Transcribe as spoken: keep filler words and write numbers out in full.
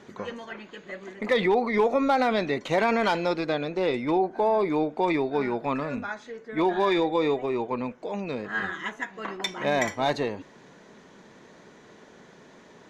이거. 이게 먹으니까 배불러. 그러니까 요 요것만 하면 돼. 계란은 안 넣어도 되는데 요거 요거 요거 요거는 요거 요거 요거 요거는 꼭 넣어야 돼. 아, 아삭거리고 많이. 예, 맞아요.